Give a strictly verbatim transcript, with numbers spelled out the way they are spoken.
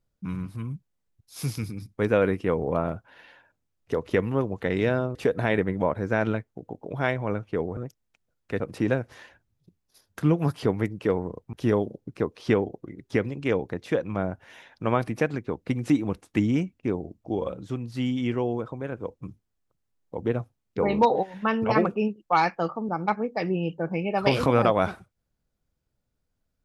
Ừm. Bây giờ thì kiểu à, kiểu kiếm được một cái ờ, chuyện hay để mình bỏ thời gian là cũng, cũng cũng hay, hoặc là kiểu cái thậm chí là cái lúc mà kiểu mình kiểu kiểu kiểu kiểu kiếm những kiểu cái chuyện mà nó mang tính chất là kiểu kinh dị một tí, kiểu của Junji Ito ấy, không biết là kiểu cậu biết không, Mấy kiểu bộ nó manga mà cũng kinh dị quá tớ không dám đọc ấy, tại vì tớ thấy người ta không vẽ không rất sao là đọc sợ. à.